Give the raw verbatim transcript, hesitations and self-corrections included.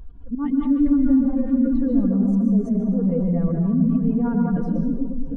Might you come down here from the Turon on Sundays and holidays now and then and hang a yarn with us all?